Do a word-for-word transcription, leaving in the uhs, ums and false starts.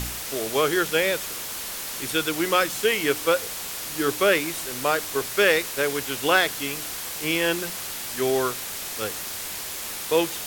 Well, here's the answer. He said that we might see your face and might perfect that which is lacking in your faith. Folks,